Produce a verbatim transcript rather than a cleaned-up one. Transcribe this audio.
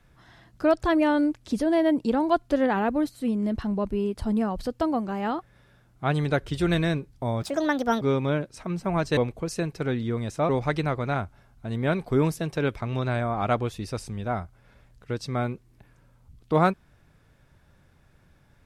그렇다면 기존에는 이런 것들을 알아볼 수 있는 방법이 전혀 없었던 건가요? 아닙니다. 기존에는 어, 출국만기보험금을 삼성화재보험 콜센터를 이용해서 확인하거나 아니면 고용센터를 방문하여 알아볼 수 있었습니다. 그렇지만 또한